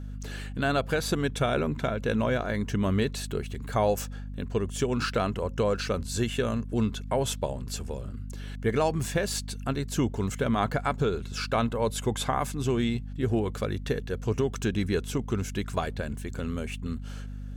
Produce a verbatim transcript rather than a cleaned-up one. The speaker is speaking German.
In einer Pressemitteilung teilt der neue Eigentümer mit, durch den Kauf den Produktionsstandort Deutschland sichern und ausbauen zu wollen. Wir glauben fest an die Zukunft der Marke Apple, des Standorts Cuxhaven sowie die hohe Qualität der Produkte, die wir zukünftig weiterentwickeln möchten.